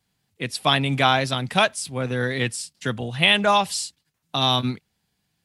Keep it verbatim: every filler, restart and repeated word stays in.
It's finding guys on cuts, whether it's dribble handoffs. Um,